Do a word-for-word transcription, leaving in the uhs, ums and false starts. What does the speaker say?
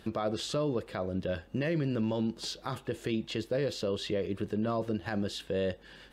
by the solar calendar, naming the months after features they associated with the Northern Hemisphere